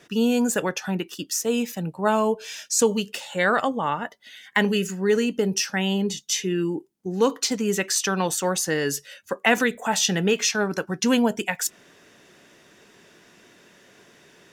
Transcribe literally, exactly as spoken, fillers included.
beings that we're trying to keep safe and grow. So we care a lot, and we've really been trained to look to these external sources for every question and make sure that we're doing what the experts